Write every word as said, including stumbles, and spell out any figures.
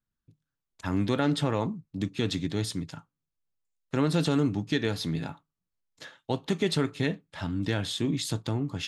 당돌함처럼 느껴지기도 했습니다. 그러면서 저는 묻게 되었습니다. 어떻게 저렇게 담대할 수 있었던 것일까요?